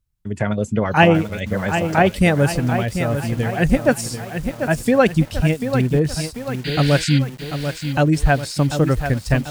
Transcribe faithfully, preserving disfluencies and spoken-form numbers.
Every time I listen to our pod, I, when I hear myself, I, I can't listen to I, myself I either. I think that's. I think that's. I feel like you can't do this unless you, unless you at least have some sort of contempt